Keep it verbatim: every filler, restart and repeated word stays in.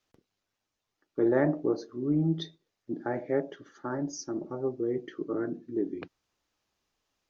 The land was ruined and I had to find some other way to earn a living.